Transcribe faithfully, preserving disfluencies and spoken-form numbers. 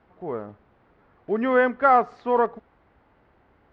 Какое? У него МК сорок.